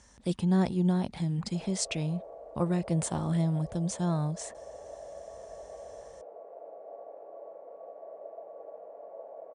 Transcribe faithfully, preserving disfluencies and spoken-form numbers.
They cannot unite him to history or reconcile him with themselves.